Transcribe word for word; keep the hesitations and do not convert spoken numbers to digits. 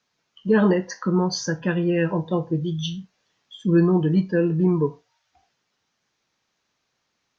Garnett commence sa carrière en tant que D J sous le nom de Little Bimbo.